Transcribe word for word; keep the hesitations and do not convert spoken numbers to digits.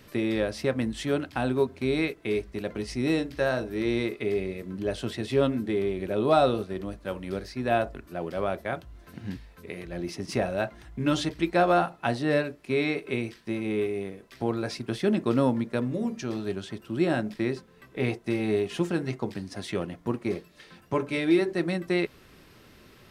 Te hacía mención algo que este, la presidenta de eh, la Asociación de Graduados de nuestra universidad, Laura Vaca, uh-huh. eh, la licenciada, nos explicaba ayer que este, por la situación económica muchos de los estudiantes este, sufren descompensaciones. ¿Por qué? Porque evidentemente